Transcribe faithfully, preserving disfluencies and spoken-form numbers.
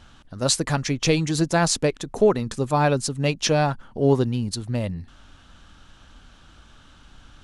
and thus the country changes its aspect according to the violence of nature or the needs of men.